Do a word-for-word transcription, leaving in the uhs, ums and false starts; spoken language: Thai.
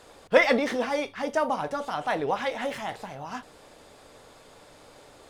เฮ้ยอันนี้คือให้ให้เจ้าบ่าวเจ้าสาวใส่หรือว่าให้ให้แขกใส่วะ